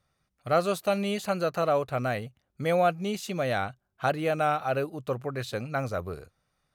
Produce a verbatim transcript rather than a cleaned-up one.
राजस्थाननि सानजाथाराव थानाय मेवातनि सीमाया हारियाणा आरो उत्तर प्रदेशजों नांजाबो।